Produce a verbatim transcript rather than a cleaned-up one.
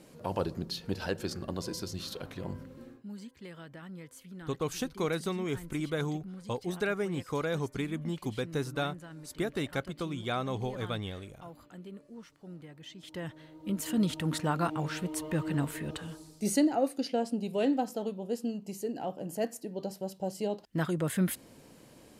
arbeitet mit, mit Halbwissen, anders ist das nicht zu erklären. Toto všetko rezonuje v príbehu o uzdravení chorého pri rybníku Betesda z piatej kapitoly Jánovho evanjelia. Die sind aufgeschlossen, die wollen was darüber wissen, die sind auch entsetzt über das, was passiert. Nach über fünf